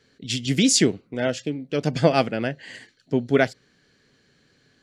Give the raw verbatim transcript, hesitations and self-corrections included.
de, de vício, né? Acho que é outra palavra, né? Por, por aqui.